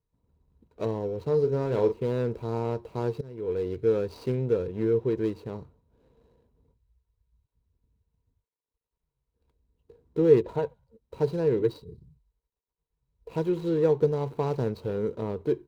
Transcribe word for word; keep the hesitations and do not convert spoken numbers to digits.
呃，我上次跟他聊天，他他现在有了一个新的约会对象。对他，他现在有一个新，他就是要跟他发展成呃，对